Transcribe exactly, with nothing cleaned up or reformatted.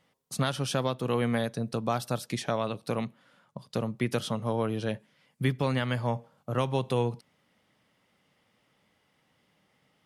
z nášho šabatu robíme tento baštarský šabat, o ktorom, o ktorom Peterson hovorí, že vyplňame ho robotov.